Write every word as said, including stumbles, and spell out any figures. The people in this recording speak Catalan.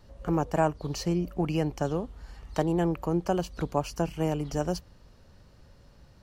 Emetrà el Consell Orientador tenint en compte les propostes realitzades